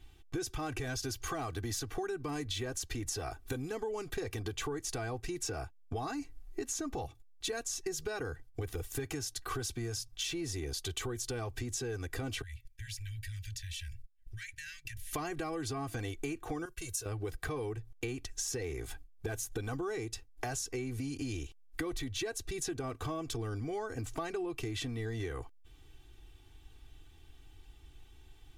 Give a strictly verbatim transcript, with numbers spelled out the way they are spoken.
This podcast is proud to be supported by Jets Pizza, the number one pick in Detroit-style pizza. Why? It's simple. Jets is better. With the thickest, crispiest, cheesiest Detroit-style pizza in the country, there's no competition. Right now, get five dollars off any eight-corner pizza with code eight save. That's the number eight, S A V E. Go to jets pizza dot com to learn more and find a location near you.